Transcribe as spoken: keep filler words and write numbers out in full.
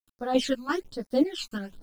but I should like to finish the